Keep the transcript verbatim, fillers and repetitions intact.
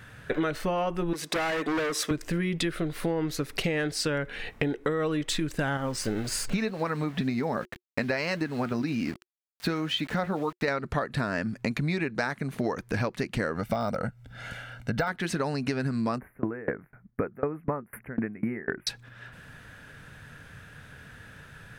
My father was diagnosed with three different forms of cancer in early two thousands. He didn't want to move to New York, and Diane didn't want to leave. So she cut her work down to part-time and commuted back and forth to help take care of her father. The doctors had only given him months to live, but those months turned into years.